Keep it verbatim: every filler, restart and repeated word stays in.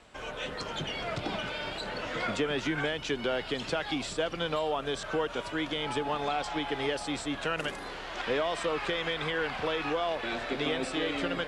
Jim, as you mentioned, uh, Kentucky seven and oh on this court, the three games they won last week in the S E C tournament. They also came in here and played well in the N C double A tournament